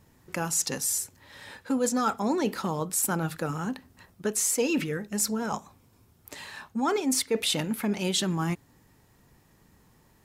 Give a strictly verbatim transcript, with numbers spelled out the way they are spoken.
Augustus, who was not only called Son of God, but Savior as well. One inscription from Asia Minor